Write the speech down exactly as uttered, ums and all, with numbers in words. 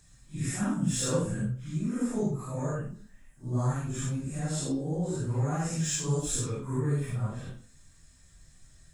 He found himself in a beautiful garden lying between the castle walls and the rising slopes of a great mountain.